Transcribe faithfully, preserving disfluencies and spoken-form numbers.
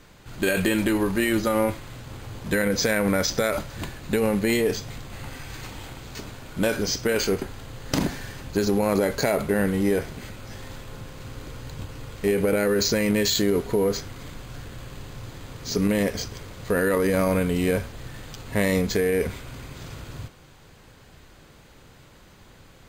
that I didn't do reviews on during the time when I stopped doing vids. Nothing special, just the ones I copped during the year. Everybody already seen this shoe, of course. Cement from early on in the year. Hang tag.